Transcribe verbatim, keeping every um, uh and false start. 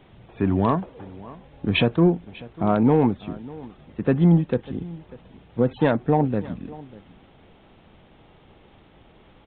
C'est loin? Le château? Ah non, monsieur. C'est à dix minutes à pied. Voici un plan de la ville.